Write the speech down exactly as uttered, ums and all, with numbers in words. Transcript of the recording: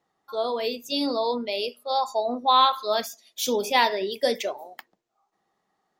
禾为金楼梅科红花禾属下的一个种。